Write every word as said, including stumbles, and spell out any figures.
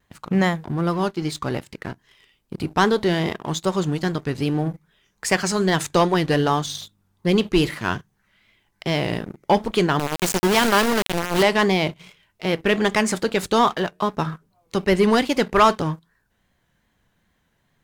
εύκολο. Ναι. Ομολογώ ότι δυσκολεύτηκα. Γιατί πάντοτε ο στόχος μου ήταν το παιδί μου. Ξέχασα τον εαυτό μου εντελώς. Δεν υπήρχα. Ε, όπου και να ήμουν. Σε δουλειά να ήμουν και μου λέγανε ε, πρέπει να κάνεις αυτό και αυτό. Όπα, το παιδί μου έρχεται πρώτο.